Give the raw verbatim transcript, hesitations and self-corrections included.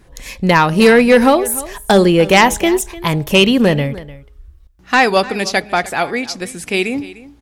Now, here are your hosts, Aaliyah Gaskins and Katie Leonard. Hi, welcome to Checkbox Outreach. This is Katie.